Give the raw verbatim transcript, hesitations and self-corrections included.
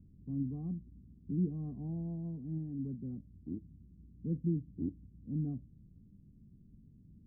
SpongeBob. We are all in with the with me in the